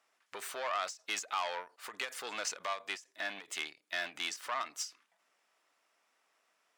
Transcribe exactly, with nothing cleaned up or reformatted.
before us is our forgetfulness about this enmity and these fronts.